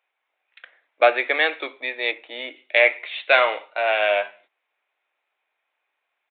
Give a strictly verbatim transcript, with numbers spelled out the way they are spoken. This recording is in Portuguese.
Basicamente o que dizem aqui é que estão a